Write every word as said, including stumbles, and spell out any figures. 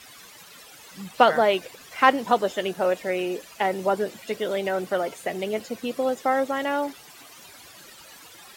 but, sure. like, hadn't published any poetry and wasn't particularly known for, like, sending it to people, as far as I know.